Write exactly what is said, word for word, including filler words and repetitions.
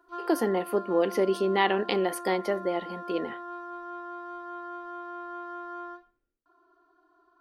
Los fanáticos en el fútbol se originaron en las canchas de Argentina.